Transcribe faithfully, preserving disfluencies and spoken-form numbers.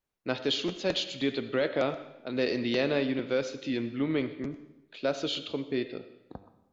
Nach der Schulzeit studierte Brecker an der Indiana University in Bloomington klassische Trompete.